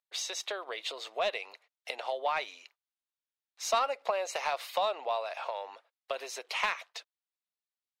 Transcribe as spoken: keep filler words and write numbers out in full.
sister Rachel's wedding in Hawaii. Sonic plans to have fun while at home, but is attacked